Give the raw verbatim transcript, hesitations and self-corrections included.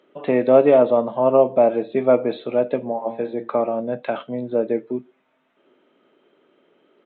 تعدادی از آنها را بررسی و به صورت محافظه‌کارانه تخمین زده بود.